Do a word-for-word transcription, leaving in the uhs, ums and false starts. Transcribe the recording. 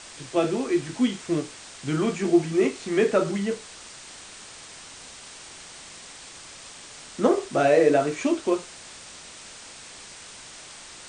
ils trouvent pas d'eau, et du coup ils font de l'eau du robinet qu'ils mettent à bouillir. Non, bah elle arrive chaude quoi.